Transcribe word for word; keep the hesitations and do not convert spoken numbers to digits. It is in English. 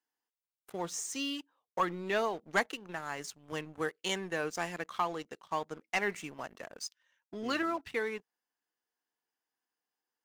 foresee or know, recognize when we're in those. I had a colleague that called them energy windows. Literal Mhm. periods